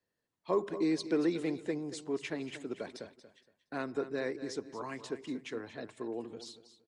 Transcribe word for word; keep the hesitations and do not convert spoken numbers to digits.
Hope is believing things will change for the better and that there is a brighter future ahead for all of us.